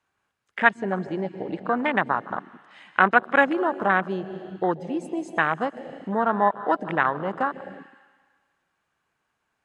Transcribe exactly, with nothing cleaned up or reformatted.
Kar se nam zdi nekoliko nenavadno. Ampak pravilo pravi, odvisni stavek moramo od glavnega